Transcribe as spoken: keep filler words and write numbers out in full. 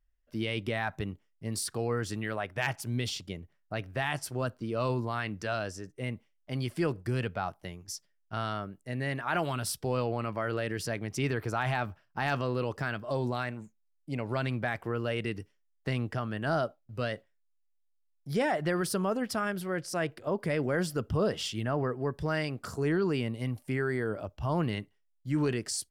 the A gap and in scores, and you're like, that's Michigan. Like, that's what the O-line does. It, and and you feel good about things. Um, and then I don't want to spoil one of our later segments either, because I have I have a little kind of O-line, you know, running back related thing coming up. But yeah, there were some other times where it's like, okay, where's the push? You know, we're we're playing clearly an inferior opponent. You would expect